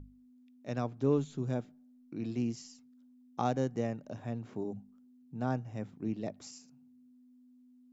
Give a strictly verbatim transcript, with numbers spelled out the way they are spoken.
and of those who have released, other than a handful, none have relapsed.